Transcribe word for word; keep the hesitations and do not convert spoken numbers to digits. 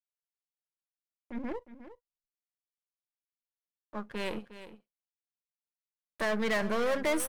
Ujú, ujú. Ok. Estás mirando dónde es